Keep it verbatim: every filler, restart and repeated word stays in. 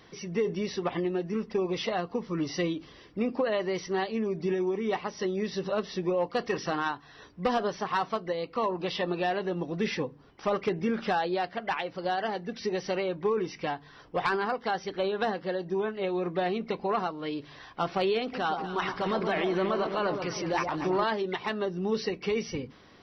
sideedii subaxnimo dil toogasho ah ku fulisay nin ku eedeysnaa inuu dilay wariye Xasan Yuusuf Absugo oo ka tirsanaa bahda saxaafadda ee ka howlgasha magaalada Muqdisho falka dilka ayaa ka dhacay fagaaraha dugsiga sare ee booliska waxaana halkaasi qaybaha kala duwan ee warbaahinta kula hadlay afayeenka maxkamadda ciidamada qalabka sida Cabdullaahi Maxamed Muuse Kayse